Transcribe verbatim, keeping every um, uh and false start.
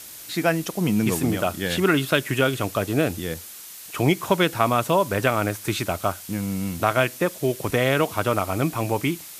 시간이 조금 있는 있습니다. 거군요. 예. 십일월 이십사일 규제하기 전까지는 예. 종이컵에 담아서 매장 안에서 드시다가 음. 나갈 때 그 그대로 가져나가는 방법이